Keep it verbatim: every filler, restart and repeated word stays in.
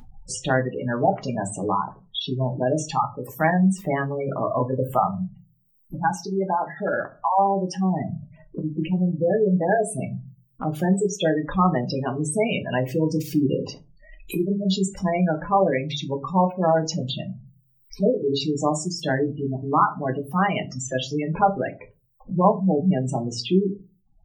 started interrupting us a lot. She won't let us talk with friends, family, or over the phone. It has to be about her all the time. It is becoming very embarrassing. Our friends have started commenting on the same, and I feel defeated. Even when she's playing or coloring, she will call for our attention. Lately, she has also started being a lot more defiant, especially in public. Won't hold hands on the street,